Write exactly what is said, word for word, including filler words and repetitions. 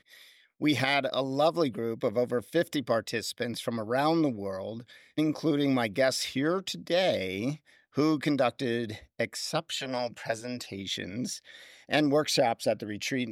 We had a lovely group of over fifty participants from around the world, including my guests here today, who conducted exceptional presentations and workshops at the retreat.